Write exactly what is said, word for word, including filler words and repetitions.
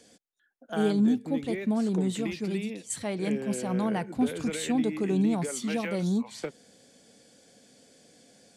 Et elle and nie it complètement negates les mesures juridiques completely israéliennes concernant la uh, the construction de Israeli colonies en legal measures Cisjordanie, of